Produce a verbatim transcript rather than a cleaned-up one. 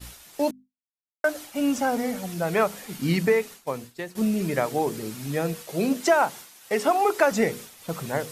행사를 한다면 이백 번째 손님이라고 내면 공짜의 선물까지. 저 그날